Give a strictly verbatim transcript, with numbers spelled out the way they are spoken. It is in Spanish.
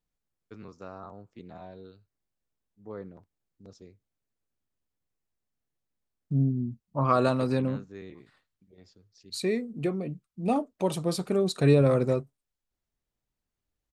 pues nos da un final bueno, no sé. Mm, ¿Tú Ojalá qué nos den un... opinas de, de eso? Sí. Sí, yo me... No, por supuesto que lo buscaría, la verdad.